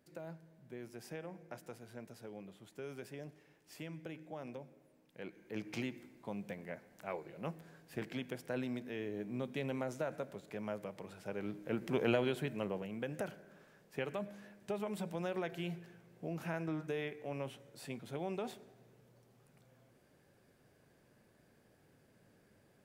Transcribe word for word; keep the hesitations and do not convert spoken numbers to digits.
Está desde cero hasta sesenta segundos. Ustedes deciden siempre y cuando el, el clip contenga audio, ¿no? Si el clip está eh, no tiene más data, pues ¿qué más va a procesar el, el, el audio suite? No lo va a inventar, ¿cierto? Entonces vamos a ponerle aquí un handle de unos cinco segundos.